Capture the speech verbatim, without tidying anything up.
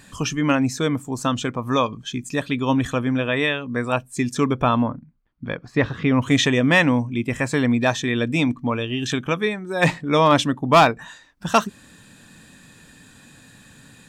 חושבים על הניסוי המפורסם של פבלוב, שהצליח לגרום לכלבים לרייר בעזרת צלצול בפעמון. ובשיח החינוכי של ימינו, להתייחס ללמידה של ילדים כמו לריר של כלבים, זה לא ממש מקובל. וכך